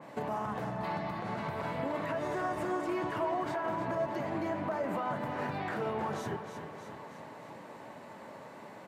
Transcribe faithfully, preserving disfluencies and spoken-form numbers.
我看着自己头上的点点白发，可我是